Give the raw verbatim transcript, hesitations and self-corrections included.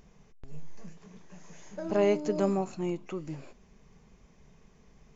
проекты домов на ютубе